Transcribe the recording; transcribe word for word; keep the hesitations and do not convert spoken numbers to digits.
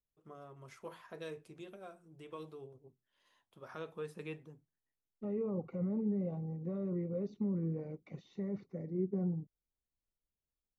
م- مشروع حاجة كبيرة دي برضو تبقى حاجة كويسة جدا. أيوة، وكمان يعني ده بيبقى اسمه الكشاف تقريبا.